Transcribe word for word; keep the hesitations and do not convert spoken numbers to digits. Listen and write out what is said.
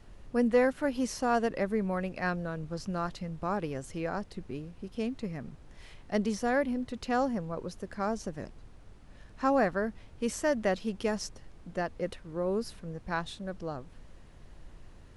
When therefore he saw that every morning Amnon was not in body as he ought to be, he came to him, and desired him to tell him what was the cause of it. However, he said that he guessed that it arose from the passion of love.